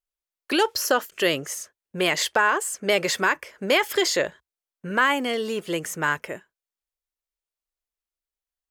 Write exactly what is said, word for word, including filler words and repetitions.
Club Soft Drinks. Mehr Spaß, mehr Geschmack, mehr Frische. Meine Lieblingsmarke.